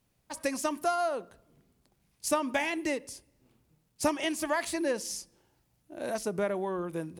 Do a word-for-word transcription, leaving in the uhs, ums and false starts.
think some thug, some bandit, some insurrectionist. Uh, that's a better word than